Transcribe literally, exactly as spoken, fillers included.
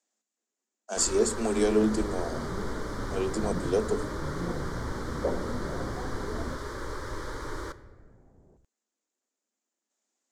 Así es, murió el último, el último piloto.